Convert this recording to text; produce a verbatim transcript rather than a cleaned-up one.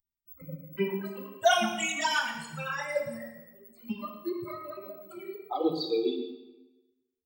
Don't be nice, man. I would say